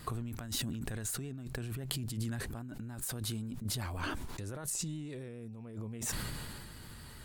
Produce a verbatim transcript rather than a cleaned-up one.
jakimi pan się interesuje, no i też w jakich dziedzinach pan na co dzień działa? Z racji no, mojego miejsca